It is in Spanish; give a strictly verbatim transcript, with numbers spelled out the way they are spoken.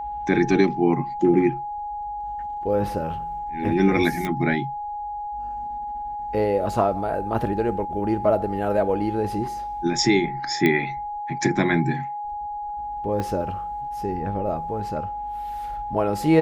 territorio por cubrir. Puede ser. Yo, yo lo relaciono por ahí. Eh, o sea, más, más territorio por cubrir para terminar de abolir, decís. La, sí, sí, exactamente. Puede ser, sí, es verdad, puede ser. Bueno, sigue.